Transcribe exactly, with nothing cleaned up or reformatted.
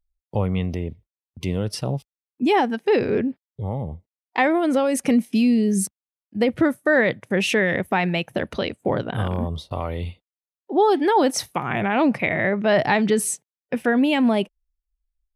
Oh, you mean the dinner itself? Yeah, the food. Oh. Everyone's always confused. They prefer it for sure if I make their plate for them. Oh, I'm sorry. Well, no, it's fine. I don't care. But I'm just, for me, I'm like,